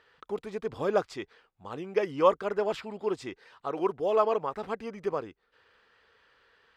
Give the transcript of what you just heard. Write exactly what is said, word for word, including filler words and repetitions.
করতে যেতে ভয় লাগছে। মালিঙ্গা ইয়র্কার দেওয়া শুরু করেছে আর ওর বল আমার মাথা ফাটিয়ে দিতে পারে।